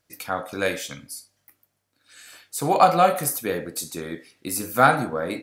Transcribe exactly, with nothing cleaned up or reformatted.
calculations. So what I'd like us to be able to do is evaluate